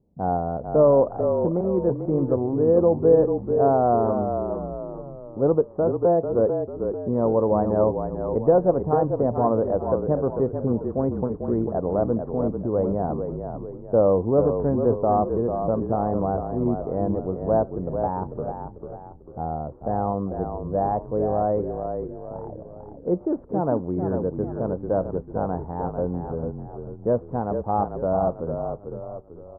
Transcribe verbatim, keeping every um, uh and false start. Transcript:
Uh, so, uh, so to me, this seems a little bit, um, little bit suspect, but, you know, what do I know? It does have a timestamp on it as September fifteenth, twenty twenty-three at eleven twenty-two a m So, whoever printed this off did it sometime last week, and it was left in the bathroom. Uh, sounds exactly like, it's just kind of weird that this kind of stuff just kind of happens and just kind of pops up. And